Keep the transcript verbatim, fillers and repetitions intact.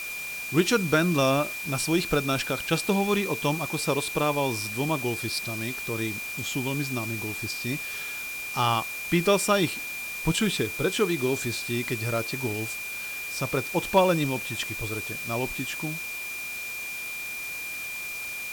Richard Bandler na svojich prednáškach často hovorí o tom, ako sa rozprával s dvoma golfistami, ktorí sú veľmi známi golfisti, a pýtal sa ich: počujte, prečo vy golfisti, keď hráte golf, sa pred odpálením loptičky pozrete na loptičku,